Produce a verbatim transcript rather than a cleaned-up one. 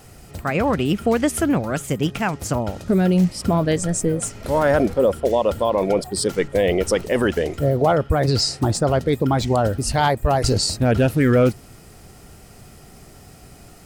Priority for the Sonora City Council. Promoting small businesses. Well, I hadn't put a whole lot of thought on one specific thing. It's like everything. The water prices. Myself, I pay too much water. It's high prices. Yeah, definitely roads.